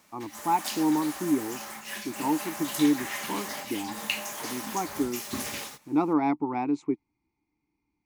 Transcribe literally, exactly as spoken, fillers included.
on a platform on wheels, which also contained the spark gas, the reflectors, and other apparatus which